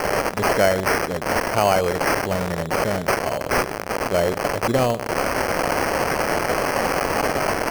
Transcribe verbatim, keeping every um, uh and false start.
this guy is like, how I would explain an insurance policy, right? If you don't